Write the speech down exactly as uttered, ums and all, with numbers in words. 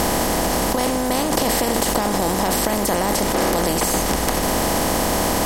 When Menke failed to come home, her friends alerted the police.